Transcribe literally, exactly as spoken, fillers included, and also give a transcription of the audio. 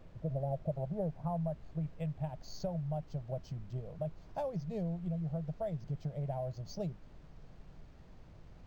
within the last couple of years how much sleep impacts so much of what you do. Like, I always knew, you know, you heard the phrase, get your eight hours of sleep.